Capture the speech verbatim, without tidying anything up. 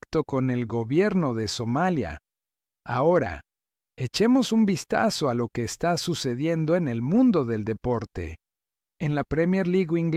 contacto con el gobierno de Somalia. Ahora, echemos un vistazo a lo que está sucediendo en el mundo del deporte. En la Premier League inglesa,